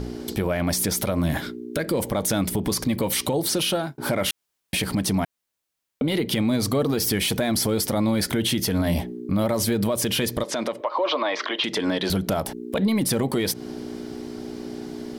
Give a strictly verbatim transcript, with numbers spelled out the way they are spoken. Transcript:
успеваемости страны. Таков процент выпускников школ в США, хорошо знающих математику. В Америке мы с гордостью считаем свою страну исключительной. Но разве двадцать шесть процентов похоже на исключительный результат? Поднимите руку, если...